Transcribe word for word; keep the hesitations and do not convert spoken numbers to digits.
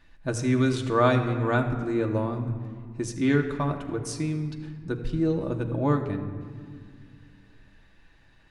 As he was driving rapidly along, his ear caught what seemed the peal of an organ.